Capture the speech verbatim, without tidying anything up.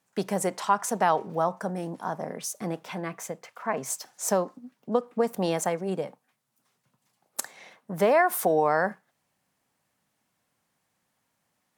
because it talks about welcoming others and it connects it to Christ. So look with me as I read it. Therefore,